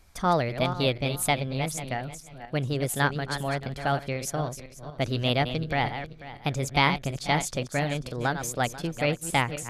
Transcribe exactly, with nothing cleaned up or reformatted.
taller than he had been seven years ago, when he was not much more than twelve years old, but he made up in breadth, and his back and chest had grown into lumps like two great sacks.